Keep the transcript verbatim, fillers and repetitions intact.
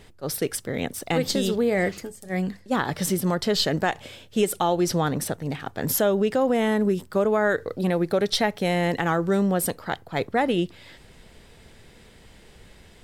ghostly experience. And Which he, is weird considering. Yeah, because he's a mortician, but he is always wanting something to happen. So we go in, we go to our, you know, we go to check in, and our room wasn't quite ready.